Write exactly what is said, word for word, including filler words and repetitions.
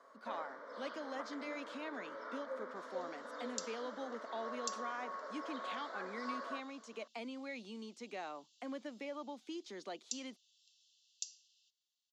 car. Like a legendary Camry, built for performance and available with all-wheel drive, you can count on your new Camry to get anywhere you need to go. And with available features like heated